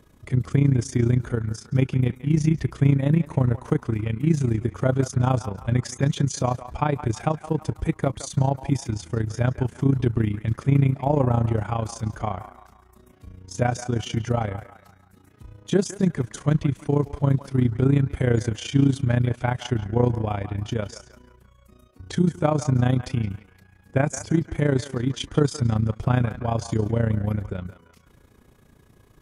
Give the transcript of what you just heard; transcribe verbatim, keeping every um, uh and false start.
can clean the ceiling curtains, making it easy to clean any corner quickly and easily. The crevice nozzle and extension soft pipe is helpful to pick up small pieces, for example food debris, and cleaning all around your house and car. Zassler Shoe Dryer. Just think of twenty-four point three billion pairs of shoes manufactured worldwide in just two thousand nineteen. That's three pairs for each person on the planet whilst you're wearing one of them.